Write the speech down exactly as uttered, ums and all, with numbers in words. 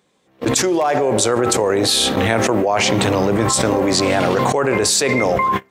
The two LIGO observatories in Hanford, Washington and Livingston, Louisiana recorded a signal